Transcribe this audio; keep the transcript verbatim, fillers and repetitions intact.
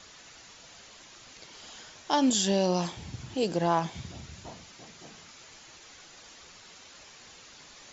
анжела игра